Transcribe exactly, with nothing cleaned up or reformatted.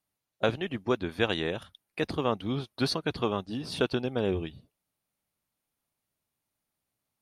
Avenue du Bois de Verrières, quatre-vingt-douze, deux cent quatre-vingt-dix Châtenay-Malabry